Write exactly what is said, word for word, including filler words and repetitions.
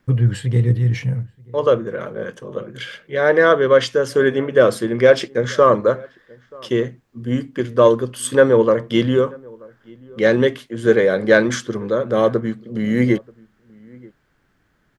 Bu duygusu geliyor diye düşünüyorum. Olabilir abi, evet olabilir. Yani abi başta söylediğim bir daha söyleyeyim. Gerçekten şu anda ki büyük bir dalga tsunami olarak geliyor. Gelmek üzere yani gelmiş durumda. Daha da büyük büyüğü